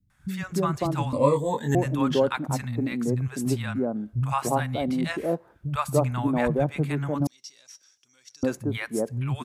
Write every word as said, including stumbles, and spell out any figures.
vierundzwanzigtausend Euro in den deutschen Aktienindex investieren. Du hast einen E T F, du hast die genaue Wertpapierkennung und E T F, du möchtest jetzt los.